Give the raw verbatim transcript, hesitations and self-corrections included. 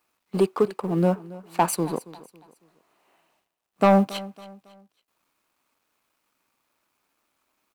l'écoute qu'on a face aux autres. Donc,